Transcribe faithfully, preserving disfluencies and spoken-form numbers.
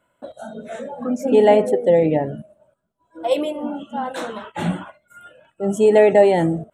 Kilay tutorial. I mean, sa ano naman? Concealer daw yan.